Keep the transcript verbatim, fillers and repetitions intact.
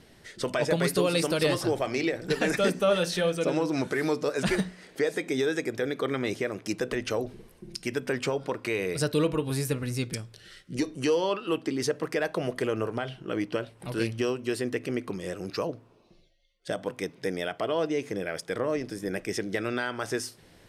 Son países. ¿Cómo estuvo la historia? Somos, somos como familia. todos, todos los shows. Son somos como primos. Todos. Es que fíjate que yo desde que entré a Unicornio me dijeron, quítate el show. Quítate el show porque... O sea, tú lo propusiste al principio. Yo, yo lo utilicé porque era como que lo normal, lo habitual. Entonces okay. yo, yo sentía que mi comedia era un show. O sea, porque tenía la parodia y generaba este rollo. Entonces tenía que ser... Ya no nada más es